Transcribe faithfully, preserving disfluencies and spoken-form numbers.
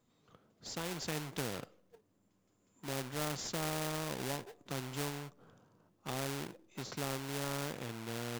Science Centre, Madrasah Wak Tanjong Al Islamiah and the